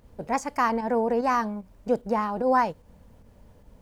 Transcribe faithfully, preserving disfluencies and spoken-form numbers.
หยุดราชการรู้หรือยังหยุดยาวด้วย